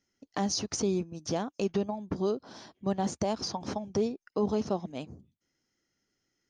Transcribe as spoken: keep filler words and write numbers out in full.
un succès immédiat et de nombreux monastères sont fondés ou réformés.